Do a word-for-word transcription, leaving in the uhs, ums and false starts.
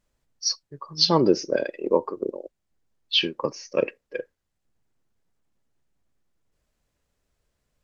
そういう感じなんですね。医学部の就活スタイルって。